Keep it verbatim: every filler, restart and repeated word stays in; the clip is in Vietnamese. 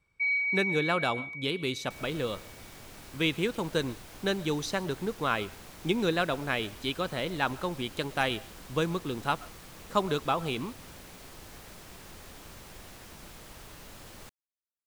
nên người lao động dễ bị sập bẫy lừa. Vì thiếu thông tin nên dù sang được nước ngoài, những người lao động này chỉ có thể làm công việc chân tay với mức lương thấp, không được bảo hiểm